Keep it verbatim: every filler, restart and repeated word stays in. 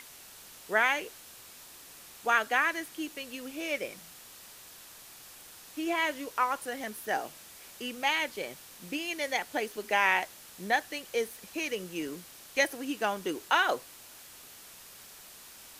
right? While God is keeping you hidden, he has you all to himself. Imagine being in that place with God. Nothing is hitting you. Guess what he gonna do? Oh,